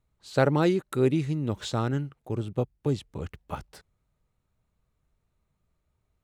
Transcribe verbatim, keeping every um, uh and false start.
سرمایہ کٲری ہٕنٛدۍ نقصانن كورُس بہٕ پٔزۍ پٲٹھۍ پتھ ۔